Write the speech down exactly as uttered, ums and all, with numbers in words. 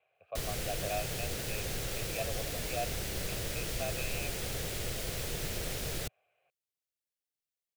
de forma bilateral de, de diálogo social, en que sale